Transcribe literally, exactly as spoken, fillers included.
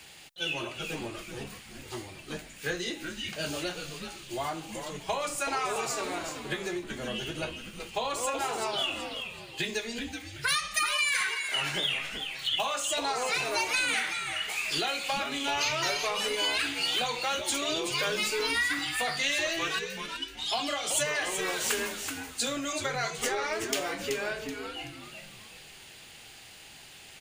Bueno, que tengo ready? One, Hosanna! Ring the wind, Hosanna! Ring the wind. Hosanna! Lalpaminga, Laukalchu, Fakir, Omro Ses, Chunu Berakian.